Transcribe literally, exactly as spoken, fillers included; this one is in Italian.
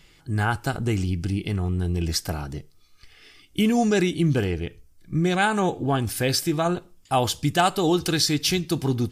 nata dai libri e non nelle strade. I numeri in breve. Merano Wine Festival ha ospitato oltre seicento produttori